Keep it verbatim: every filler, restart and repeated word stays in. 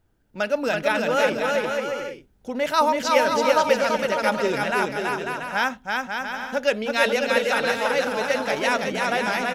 มันก็เหมือนกันเว้ยคุณไม่เข้าห้องเชียร์คุณก็ต้องเป็นทำกิจกรรมอื่นไหมล่ะฮะถ้าเกิดมีงานเลี้ยงบริษัทแล้วเขาให้คุณไปเต้นไก่ย่างไก่ย่างได้ไหม